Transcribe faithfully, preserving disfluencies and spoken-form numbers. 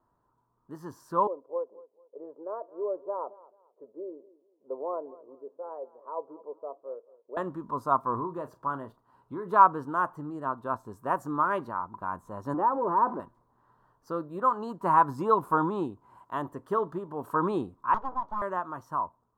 This is so important. It is not your job to be the one who decides how people suffer, when people suffer, who gets punished. Your job is not to mete out justice. That's my job, God says, and that will happen. So you don't need to have zeal for me and to kill people for me. I can take care of that myself.